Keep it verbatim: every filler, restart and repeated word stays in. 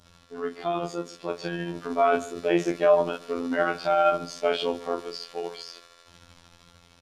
The Reconnaissance Platoon provides the basic element for the Maritime Special Purpose Force.